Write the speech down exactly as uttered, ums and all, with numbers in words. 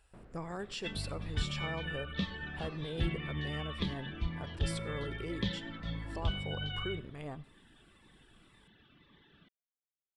The hardships of his childhood had made a man of him at this early age, a thoughtful and prudent man.